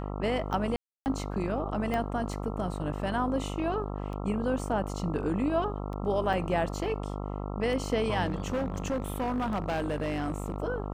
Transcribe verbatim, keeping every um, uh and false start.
ve ameliyattan çıkıyor. Ameliyattan çıktıktan sonra fenalaşıyor. yirmi dört saat içinde ölüyor. Bu olay gerçek ve şey yani çok çok sonra haberlere yansıdı.